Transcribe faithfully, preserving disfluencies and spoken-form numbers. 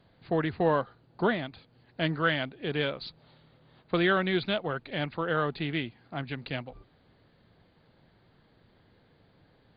forty-four Grant, and grand it is. For the Aero News Network and for Aero T V, I'm Jim Campbell.